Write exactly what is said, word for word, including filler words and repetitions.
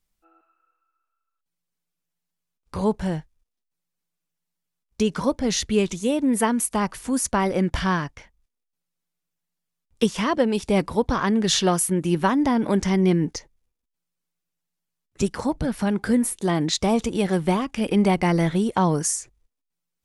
Gruppe. Die Gruppe spielt jeden Samstag Fußball im Park. Ich habe mich der Gruppe angeschlossen, die Wandern unternimmt. Die Gruppe von Künstlern stellte ihre Werke in der Galerie aus.